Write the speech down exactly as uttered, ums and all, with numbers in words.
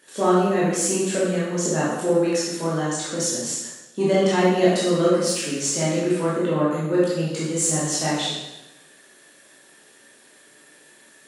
Flogging I received from him was about four weeks before last Christmas. He then tied me up to a locust tree standing before the door and whipped me to his satisfaction.